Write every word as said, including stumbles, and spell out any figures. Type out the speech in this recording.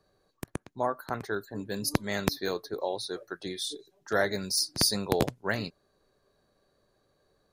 Mark Hunter convinced Mansfield to also produce Dragon's single "Rain".